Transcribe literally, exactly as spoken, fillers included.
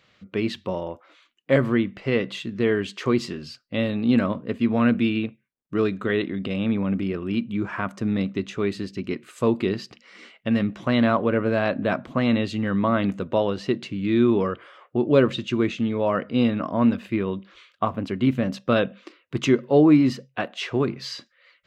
baseball, every pitch, there's choices. And, you know, if you want to be really great at your game, you want to be elite, you have to make the choices to get focused and then plan out whatever that, that plan is in your mind. If the ball is hit to you or whatever situation you are in on the field, offense or defense, but but you're always at choice.